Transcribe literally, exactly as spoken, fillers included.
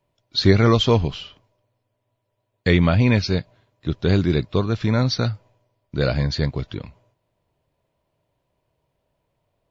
Cierre los ojos e imagínese que usted es el director de finanzas de la agencia en cuestión.